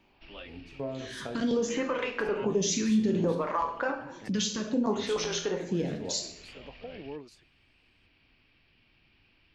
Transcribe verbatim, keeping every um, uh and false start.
En la seva rica decoració interior barroca destaquen els seus esgrafiats.